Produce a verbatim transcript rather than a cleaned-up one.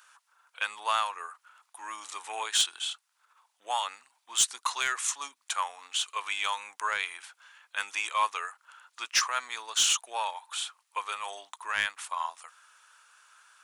and louder grew the voices. One was the clear flute tones of a young brave, and the other the tremulous squawks of an old grandfather.